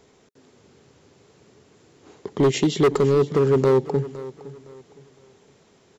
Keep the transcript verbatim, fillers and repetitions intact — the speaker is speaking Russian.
включи телеканал про рыбалку